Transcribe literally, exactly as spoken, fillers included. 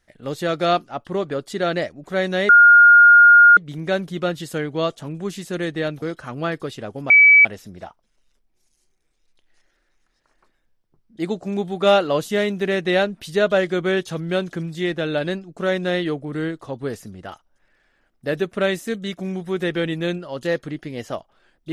러시아가 앞으로 며칠 안에 우크라이나의 민간 기반 시설과 정부 시설에 대한 걸 강화할 것이라고 말했습니다. 미국 국무부가 러시아인들에 대한 비자 발급을 전면 금지해달라는 우크라이나의 요구를 거부했습니다. 네드 프라이스 미 국무부 대변인은 어제 브리핑에서